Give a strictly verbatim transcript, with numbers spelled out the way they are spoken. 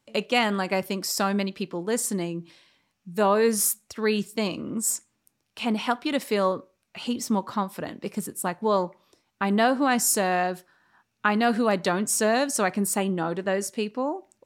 again, like I think so many people listening, those three things can help you to feel heaps more confident, because it's like, well, I know who I serve. I know who I don't serve, so I can say no to those people.